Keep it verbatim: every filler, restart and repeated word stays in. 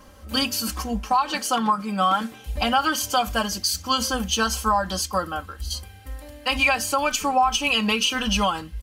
leaks with cool projects I'm working on, and other stuff that is exclusive just for our Discord members. Thank you guys so much for watching, and make sure to join.